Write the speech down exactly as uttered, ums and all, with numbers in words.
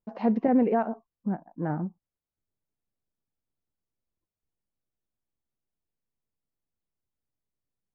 تحبي تعمل ايه؟ نعم.